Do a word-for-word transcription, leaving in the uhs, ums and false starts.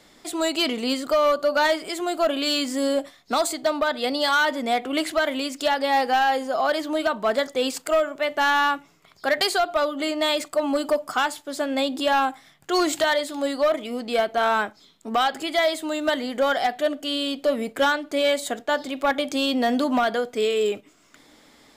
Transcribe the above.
इस मूवी की रिलीज को तो गाइज इस मूवी को रिलीज नौ सितंबर यानी आज नेटफ्लिक्स पर रिलीज किया गया है गाइज। और इस मूवी का बजट तेईस करोड़ रुपए था। क्रिटिक्स और पब्लिक ने इसको मूवी को खास पसंद नहीं किया, टू स्टार इस मूवी को रिव्यू दिया था। बात की जाए इस मूवी में लीड और एक्टर की तो विक्रांत थे, श्रद्धा त्रिपाठी थी, नंदू माधव थे।